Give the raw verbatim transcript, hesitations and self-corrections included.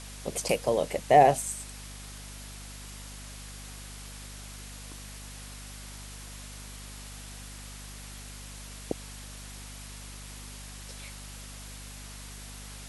Let's take a look at this.